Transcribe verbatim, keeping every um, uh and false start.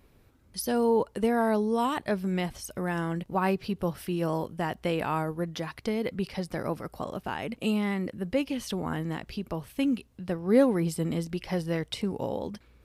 So there are a lot of myths around why people feel that they are rejected because they're overqualified. And the biggest one that people think the real reason is because they're too old.